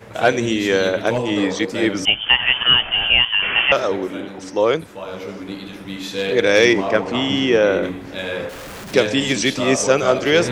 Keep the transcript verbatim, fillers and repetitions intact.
انهي انهي جي تي اي بالظبط او الاوفلاين؟ كان في كان في جي تي اي سان اندرياس